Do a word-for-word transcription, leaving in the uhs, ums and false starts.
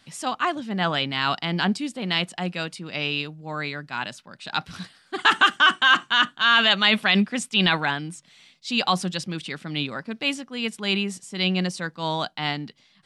So I live in L A now, and on Tuesday nights, I go to a warrior goddess workshop that my friend Christina runs. She also just moved here from New York. But basically, it's ladies sitting in a circle and